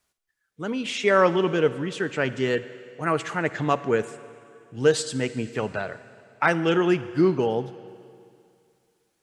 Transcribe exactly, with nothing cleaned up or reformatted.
Let me share a little bit of research I did when I was trying to come up with lists to make me feel better. I literally Googled